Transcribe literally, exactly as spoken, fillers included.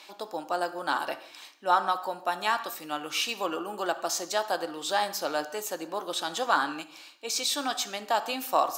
motopompa lagunare. Lo hanno accompagnato fino allo scivolo lungo la passeggiata dell'Usenzo all'altezza di Borgo San Giovanni e si sono cimentati in forza